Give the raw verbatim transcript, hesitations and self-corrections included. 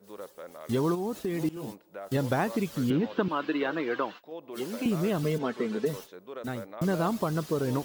எவ்வளவோ தேடியும் என் பேக்கரிக்கு ஏத்த மாதிரியான இடம் எங்கேயுமே அமைய மாட்டேங்குது. நான் என்னதான் பண்ண போறேனோ.